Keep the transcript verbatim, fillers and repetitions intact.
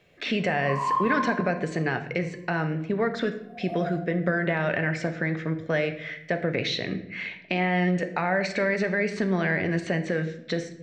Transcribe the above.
he does, we don't talk about this enough, is um, he works with people who've been burned out and are suffering from play deprivation. And our stories are very similar in the sense of just